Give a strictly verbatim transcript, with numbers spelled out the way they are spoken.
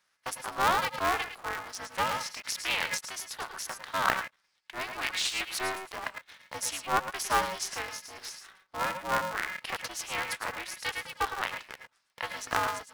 As the long garden court was a vast expanse, this took some time, during which she observed that, as he walked beside his hostess, Lord Warburton kept his hands rather stiffly behind him, and his eyes